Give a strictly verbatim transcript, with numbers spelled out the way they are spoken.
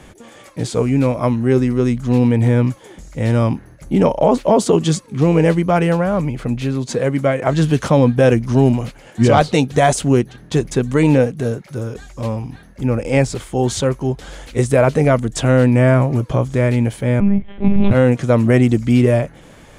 And so, you know, I'm really, really grooming him. And, um, you know, also just grooming everybody around me, from Jizzle to everybody. I've just become a better groomer. Yes. So I think that's what, to, to bring the, the, the um, you know, the answer full circle, is that I think I've returned now with Puff Daddy and the family. Returned because I'm ready to be that.